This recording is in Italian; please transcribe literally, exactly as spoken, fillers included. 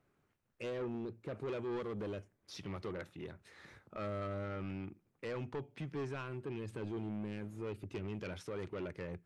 è un capolavoro della cinematografia. Um, è un po' più pesante nelle stagioni in mezzo, effettivamente la storia è quella che è